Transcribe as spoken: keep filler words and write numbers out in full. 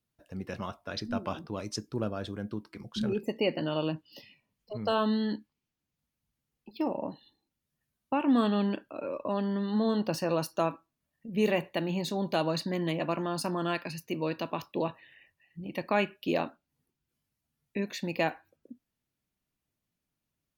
että mitä mahtaisi tapahtua itse tulevaisuuden tutkimukselle. Itse tieteenalalle. Tota, hmm. Joo. Varmaan on, on monta sellaista virettä, mihin suuntaan voisi mennä, ja varmaan samanaikaisesti voi tapahtua niitä kaikkia. Yksi, mikä